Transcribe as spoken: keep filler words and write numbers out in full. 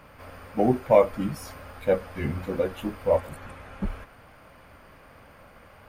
Both parties kept the intellectual property.